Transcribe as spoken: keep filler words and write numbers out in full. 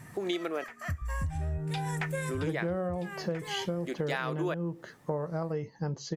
พรุ่งนี้มันวันรู้หรือยังหยุดยาวด้วย